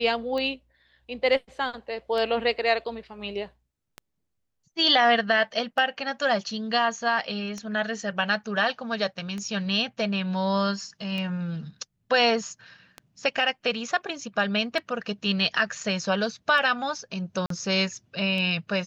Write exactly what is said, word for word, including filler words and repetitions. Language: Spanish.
sería muy interesante poderlo recrear con mi familia. Sí, la verdad, el Parque Natural Chingaza es una reserva natural, como ya te mencioné. Tenemos, em, pues, se caracteriza principalmente porque tiene acceso a los páramos, entonces, eh, pues,